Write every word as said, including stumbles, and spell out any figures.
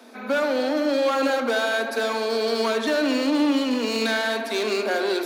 ونباتا وجنات